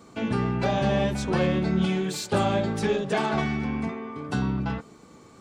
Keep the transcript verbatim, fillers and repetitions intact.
That's when you start to doubt.